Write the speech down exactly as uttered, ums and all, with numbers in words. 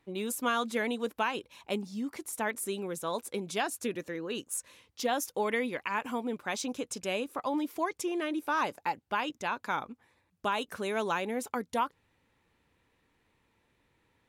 New Smile Journey with Byte, and you could start seeing results in just two to three weeks. Just order your at-home impression kit today for only fourteen ninety-five at byte dot com. Byte clear aligners are doc-